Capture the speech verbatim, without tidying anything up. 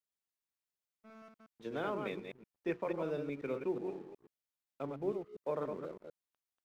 Generalment té forma de microtúbul, amb buc o ranura.